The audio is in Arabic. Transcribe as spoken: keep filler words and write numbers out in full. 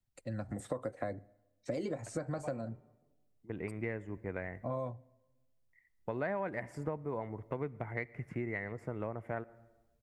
انك مفتقد حاجه. فايه اللي بيحسسك مثلا؟ بالانجاز وكده يعني. اه. والله هو الاحساس ده بيبقى مرتبط بحاجات كتير، يعني مثلا لو انا فعلا